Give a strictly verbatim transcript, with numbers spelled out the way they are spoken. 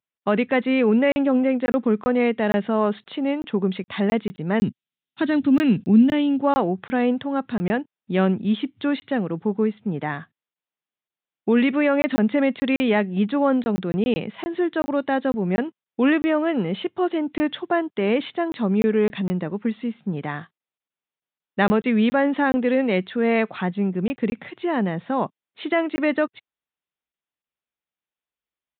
어디까지 온라인 경쟁자로 볼 거냐에 따라서 수치는 조금씩 달라지지만 화장품은 온라인과 오프라인 통합하면 연 이십조 시장으로 보고 있습니다. 올리브영의 전체 매출이 약 이조 원 정도니 산술적으로 따져보면 올리브영은 십 퍼센트 초반대의 시장 점유율을 갖는다고 볼 수 있습니다. 나머지 위반 사항들은 애초에 과징금이 그리 크지 않아서 시장 지배적